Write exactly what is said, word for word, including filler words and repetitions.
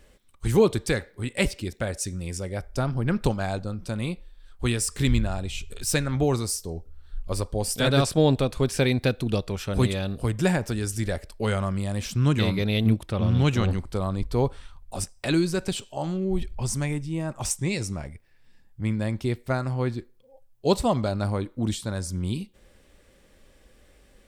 hogy volt, hogy tényleg, hogy egy-két percig nézegettem, hogy nem tudom eldönteni, hogy ez kriminális. Szerintem borzasztó az a poszter. De, de azt mondtad, hogy szerinted tudatosan hogy, ilyen. Hogy lehet, hogy ez direkt olyan, amilyen, és nagyon, igen, ilyen nyugtalanító. Nagyon nyugtalanító. Az előzetes amúgy, az meg egy ilyen, azt nézd meg mindenképpen, hogy ott van benne, hogy úristen, ez mi?